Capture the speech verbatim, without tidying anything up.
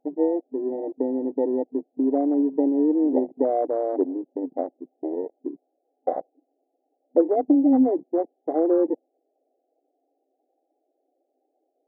Okay, so you want to bring anybody up to speed on it you've been reading? They've got, uh, the new Fantastic Four. Has that been one that just started?